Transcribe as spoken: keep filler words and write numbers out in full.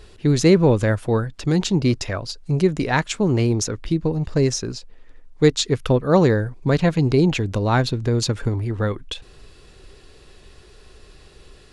He was able, therefore, to mention details and give the actual names of people and places, which, if told earlier, might have endangered the lives of those of whom he wrote.